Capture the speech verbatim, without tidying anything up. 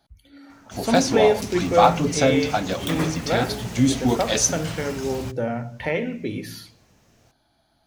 Some Professor frames und prefer Privatdozent an a der clean Universität rest, with the Duisburg-Essen. subcenter would the tailpiece.